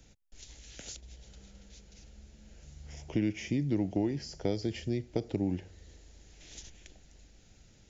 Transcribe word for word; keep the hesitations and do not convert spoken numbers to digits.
включи другой сказочный патруль